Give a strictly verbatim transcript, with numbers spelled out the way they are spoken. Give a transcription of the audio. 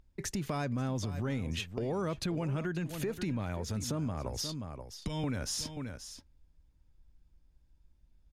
sixty-five miles of range, or up to one hundred fifty miles on some models. Bonus. Bonus.